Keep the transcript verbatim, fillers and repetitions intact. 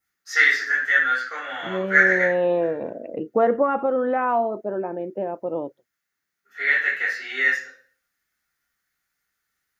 Sí, sí te entiendo, es como, fíjate que Eh, el cuerpo va por un lado, pero la mente va por otro. fíjate que así es.